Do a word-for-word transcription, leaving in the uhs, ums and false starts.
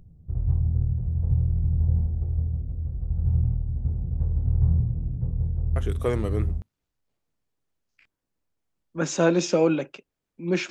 ما ينفعش يتقارن ما بينهم. بس لسه اقول لك، مش